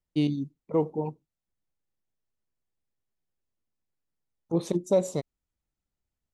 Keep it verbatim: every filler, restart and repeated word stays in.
E trocou por cento e sessenta.